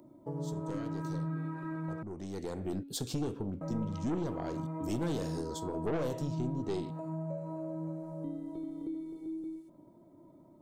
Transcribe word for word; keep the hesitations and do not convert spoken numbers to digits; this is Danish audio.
som gør, at jeg kan opnå det, jeg gerne vil. Så kigger jeg på mit, det miljø, jeg var i, venner, jeg havde og sådan noget. Hvor er de henne i dag?